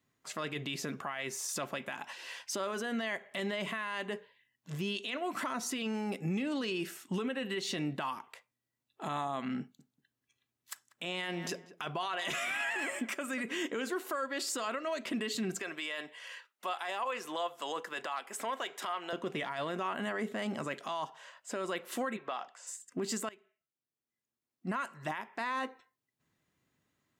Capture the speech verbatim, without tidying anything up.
for like a decent price, stuff like that. So I was in there and they had the Animal Crossing New Leaf limited edition dock. Um, and, and I bought it because it, it was refurbished. So I don't know what condition it's going to be in, but I always loved the look of the dock. It's the one with like Tom Nook with the island on and everything. I was like, oh, so it was like forty bucks, which is like not that bad.